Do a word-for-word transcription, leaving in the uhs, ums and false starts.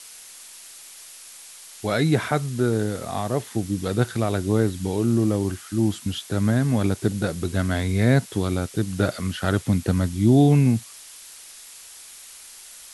واي حد اعرفه بيبقى داخل على جواز بقول له لو الفلوس مش تمام، ولا تبدأ بجمعيات، ولا تبدأ مش عارف وانت مديون.